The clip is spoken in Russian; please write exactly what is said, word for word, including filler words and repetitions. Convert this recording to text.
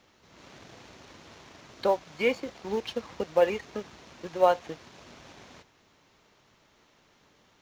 топ десять лучших футболистов в двадцать